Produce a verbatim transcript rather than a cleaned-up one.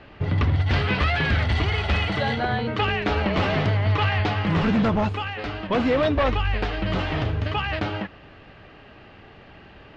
boss boss ఏమైంది boss